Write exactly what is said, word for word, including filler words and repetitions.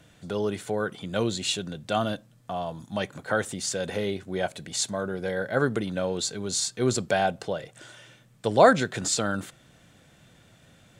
ability for it. He knows he shouldn't have done it. Um, Mike McCarthy said, hey, we have to be smarter there. Everybody knows it was it was a bad play. The larger concern